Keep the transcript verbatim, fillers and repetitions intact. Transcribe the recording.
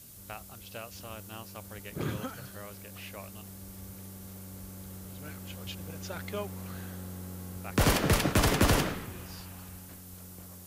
I'm just outside now, so I'll probably get killed. That's where I always get shot and on. I'm charging a bit of taco. Back.